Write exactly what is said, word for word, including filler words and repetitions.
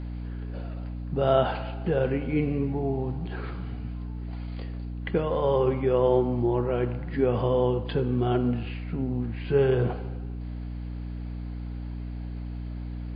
بحث در این بود که آیا مرجحات منصوصه